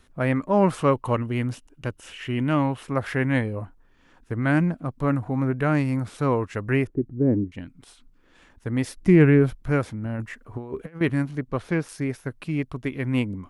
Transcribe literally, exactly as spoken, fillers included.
I am also convinced that she knows Lacheneur, the man upon whom the dying soldier breathed vengeance, the mysterious personage who evidently possesses the key to the enigma.